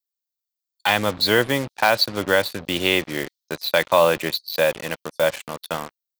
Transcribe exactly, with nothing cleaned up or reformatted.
I am observing passive-aggressive behavior, the psychologist said in a professional tone.